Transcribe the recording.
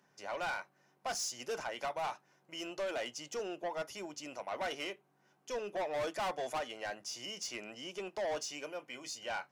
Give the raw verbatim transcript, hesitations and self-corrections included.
之後啦，不時都提及啊，面對嚟自中國嘅挑戰同埋威脅，中國外交部發言人此前已經多次咁樣表示啊，